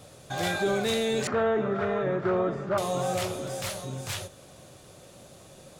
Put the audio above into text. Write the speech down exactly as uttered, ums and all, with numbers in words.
میدونی خیلی دوست دارم